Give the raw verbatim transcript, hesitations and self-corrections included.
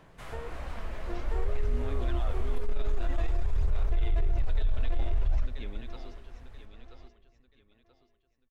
Es muy bueno, a mí me gusta bastante. Y siento que le pone como muchos minutos, muchos minutos, muchos minutos.